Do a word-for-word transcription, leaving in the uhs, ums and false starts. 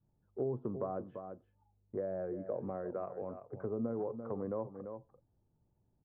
Awesome badge. Yeah, you got to marry that one because I know what's coming up.